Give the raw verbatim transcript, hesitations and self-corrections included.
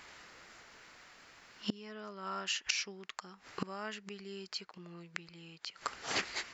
ералаш шутка ваш билетик мой билетик